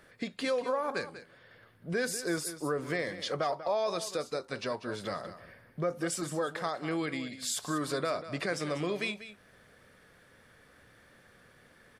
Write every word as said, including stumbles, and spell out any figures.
He killed Robin. This is revenge about all the stuff that the Joker's done. But this is where continuity screws it up. Because in the movie,